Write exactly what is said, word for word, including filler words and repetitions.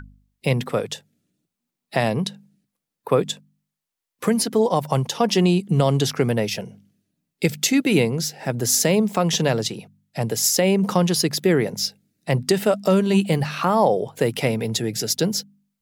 End quote. And, quote, principle of ontogeny non-discrimination. If two beings have the same functionality and the same conscious experience and differ only in how they came into existence,